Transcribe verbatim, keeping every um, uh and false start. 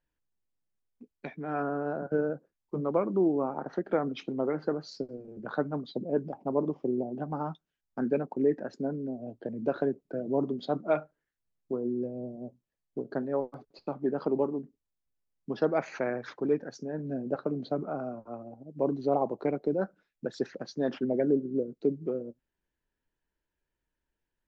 احنا آه، كنا برضو على فكرة مش في المدرسة بس، آه، دخلنا مسابقات. ده احنا برضو في الجامعة عندنا كلية أسنان، آه، كانت دخلت آه، برضو مسابقة. وال... آه، وكان ليا واحد صاحبي دخلوا برضو مسابقة في في كلية أسنان، آه، دخلوا مسابقة آه، برضو زي العباقرة كده، بس في أسنان في المجال الطب.